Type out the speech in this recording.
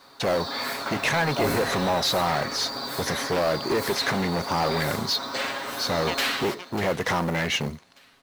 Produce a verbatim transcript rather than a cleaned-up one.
So you kind of get hit from all sides with a flood if it's coming with high winds. So we, we had the combination.